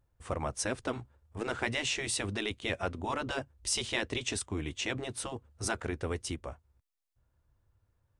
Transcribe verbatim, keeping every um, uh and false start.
фармацевтом в находящуюся вдалеке от города психиатрическую лечебницу закрытого типа.